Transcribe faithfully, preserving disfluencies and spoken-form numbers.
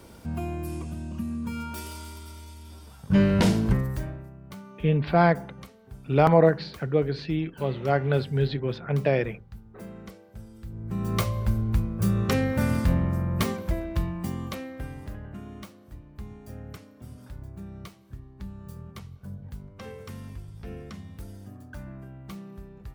In fact, Lamoureux's advocacy was Wagner's music was untiring.